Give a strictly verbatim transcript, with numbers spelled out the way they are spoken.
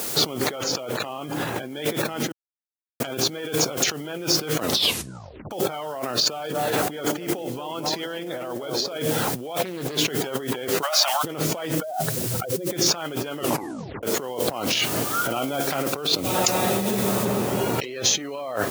with guts dot com and make a contribution. And it's made a, a tremendous difference. Power on our side. We have people volunteering at our website, walking the district every day for us, and we're going to fight back. I think it's time a Democrat throw a punch, and I'm that kind of person. Yes, you are.